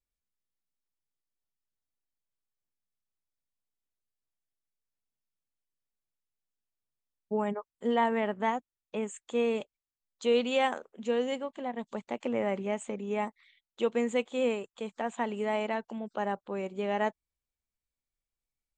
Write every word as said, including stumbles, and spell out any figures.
Bueno, la verdad es que yo diría, yo digo que la respuesta que le daría sería, yo pensé que, que esta salida era como para poder llegar a